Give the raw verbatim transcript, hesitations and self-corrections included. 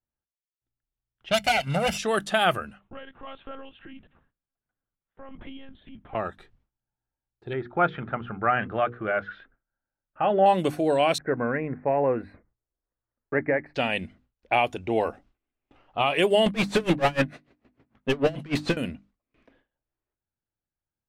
Check out North Shore Tavern, right across Federal Street from P N C Park. Today's question comes from Brian Gluck, who asks, how long before Oscar Marine follows Rick Eckstein out the door? Uh, it won't be soon, Brian. It won't be soon.